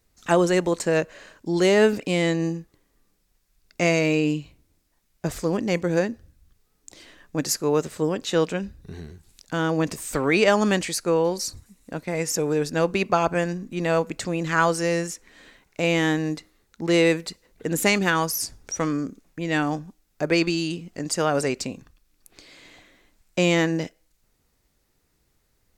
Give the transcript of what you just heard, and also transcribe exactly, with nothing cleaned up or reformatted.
I was able to live in a affluent neighborhood, went to school with affluent children, mm-hmm. uh, went to three elementary schools. Okay, so there was no bebopping, you know, between houses, and lived in the same house from, you know, a baby until I was eighteen. And